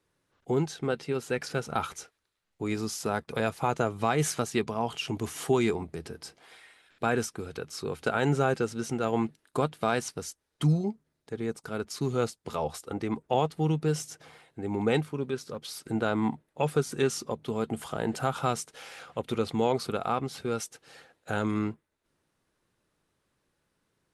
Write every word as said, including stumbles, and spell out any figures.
Und Matthäus sechs, Vers acht, wo Jesus sagt, euer Vater weiß, was ihr braucht, schon bevor ihr umbittet. Beides gehört dazu. Auf der einen Seite das Wissen darum, Gott weiß, was du, der du jetzt gerade zuhörst, brauchst. An dem Ort, wo du bist, in dem Moment, wo du bist, ob es in deinem Office ist, ob du heute einen freien Tag hast, ob du das morgens oder abends hörst. Ähm,